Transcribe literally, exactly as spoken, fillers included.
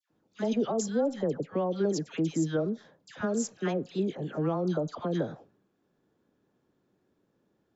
But he observed that the problem is criticism comes slightly and around the corner.